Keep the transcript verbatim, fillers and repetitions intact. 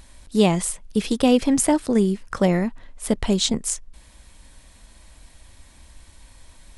"Yes, if he gave himself leave, Clara," said Patience.